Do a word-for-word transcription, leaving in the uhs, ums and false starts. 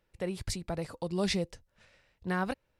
v kterých případech odložit. Návrh